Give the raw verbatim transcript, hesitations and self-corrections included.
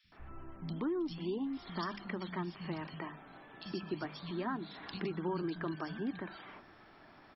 Был день царского концерта, и Себастьян, придворный композитор,